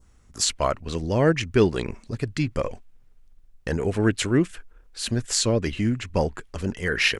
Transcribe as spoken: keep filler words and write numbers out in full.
The spot was a large building like a depot, and over its roof Smith saw the huge bulk of an airship.